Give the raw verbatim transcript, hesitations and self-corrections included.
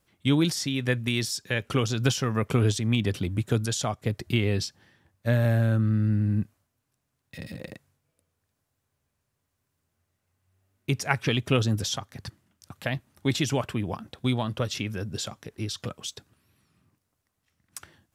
you will see that this uh, closes, the server closes immediately because the socket is um, uh, it's actually closing the socket, okay? Which is what we want. We want to achieve that the socket is closed.